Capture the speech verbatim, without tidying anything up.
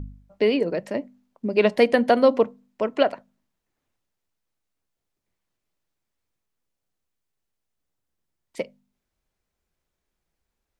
pedido, ¿cachai? Como que lo estáis tentando por, por plata. Sí.